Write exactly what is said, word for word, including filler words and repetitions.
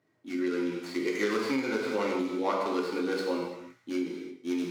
you really need to, if you're listening to this one and you want to listen to this one, you, you need